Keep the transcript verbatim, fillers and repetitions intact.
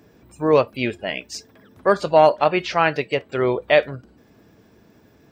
through a few things. First of all, I'll be trying to get through every